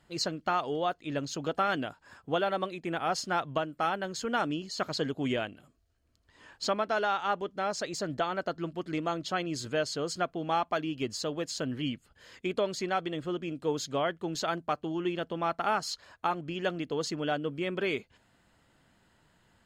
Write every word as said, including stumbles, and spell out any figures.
isang tao at ilang sugatan. Wala namang itinaas na banta ng tsunami sa kasalukuyan. Samantala, aabot na sa one hundred thirty-five ang Chinese vessels na pumapaligid sa Whitsun Reef. Ito ang sinabi ng Philippine Coast Guard kung saan patuloy na tumataas ang bilang nito simula Nobyembre.